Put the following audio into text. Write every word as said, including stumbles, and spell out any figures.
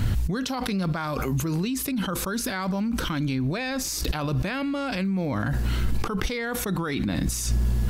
We're talking about releasing her first album, Kanye West, Alabama, and more. Prepare for greatness.